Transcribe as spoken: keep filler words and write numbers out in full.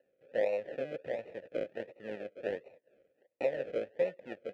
So, in the process of listening to reports, I want to say thank you for